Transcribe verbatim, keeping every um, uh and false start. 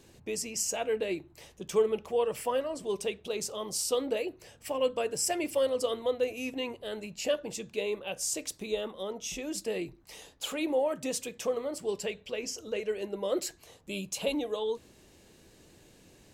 Busy Saturday. The tournament quarter-finals will take place on Sunday, followed by the semi-finals on Monday evening and the championship game at six p.m. on Tuesday. Three more district tournaments will take place later in the month. The ten-year-old